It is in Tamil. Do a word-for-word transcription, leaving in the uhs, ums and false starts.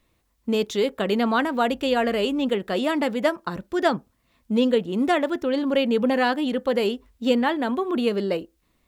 நேற்று கடினமான வாடிக்கையாளரை நீங்கள் கையாண்ட விதம் அற்புதம். நீங்கள் இந்த அளவு தொழில்முறை நிபுணராக இருப்பதை என்னால் நம்ப முடியவில்லை.